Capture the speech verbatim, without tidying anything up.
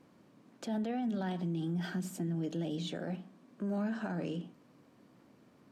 Thunder and lightning hasten with leisure, more hurry.